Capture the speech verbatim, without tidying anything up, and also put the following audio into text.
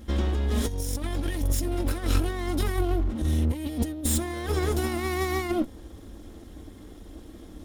Sabrettim, kahroldum, eridim, soğudum.